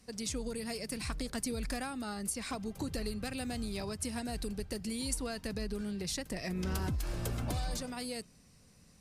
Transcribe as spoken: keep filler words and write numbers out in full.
شغور الهيئة الحقيقة والكرامة انسحاب كتل برلمانية واتهامات بالتدليس وتبادل للشتائم. وجمعيات